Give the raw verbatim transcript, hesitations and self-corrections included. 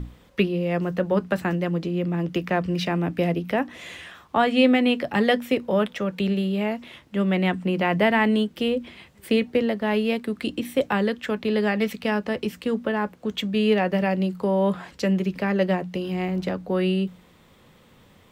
प्रिय है, मतलब बहुत पसंद है मुझे ये मांग टीका अपनी श्यामा प्यारी का। और ये मैंने एक अलग से और चोटी ली है जो मैंने अपनी राधा रानी के सिर पे लगाई है, क्योंकि इससे अलग चोटी लगाने से क्या होता है, इसके ऊपर आप कुछ भी राधा रानी को चंद्रिका लगाते हैं या कोई